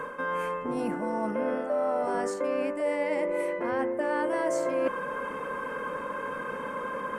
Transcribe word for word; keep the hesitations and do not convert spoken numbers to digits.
日本の足で新しい